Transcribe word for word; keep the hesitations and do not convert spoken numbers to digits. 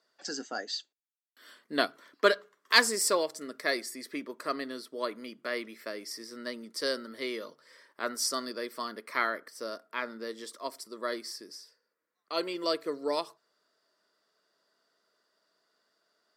as a face. No, but as is so often the case, these people come in as white meat baby faces, and then you turn them heel, and suddenly they find a character, and they're just off to the races. I mean, like a Rock.